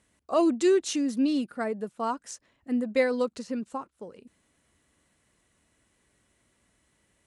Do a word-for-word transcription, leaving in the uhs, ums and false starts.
"Oh, do choose me," cried the fox, and the bear looked at him thoughtfully.